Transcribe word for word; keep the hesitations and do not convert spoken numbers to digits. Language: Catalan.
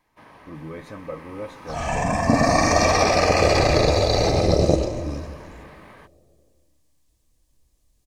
Produeixen verdures que es poden...